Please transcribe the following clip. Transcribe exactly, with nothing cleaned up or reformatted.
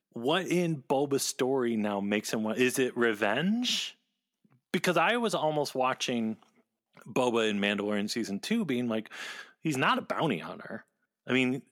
What in Boba's story now makes him want? Is it revenge? Because I was almost watching Boba in Mandalorian season two being like, he's not a bounty hunter. I mean,